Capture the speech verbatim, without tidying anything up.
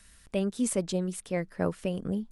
Thank you, said Jimmy Scarecrow faintly.